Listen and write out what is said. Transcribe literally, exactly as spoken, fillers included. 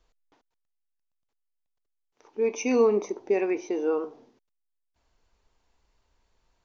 включи лунтик первый сезон